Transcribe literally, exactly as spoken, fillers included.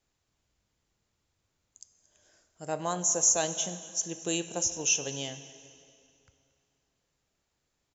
роман сасанчин слепые прослушивания